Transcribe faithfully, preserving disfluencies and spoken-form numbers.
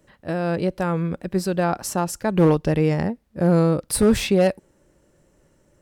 Je tam epizoda Sázka do loterie, což je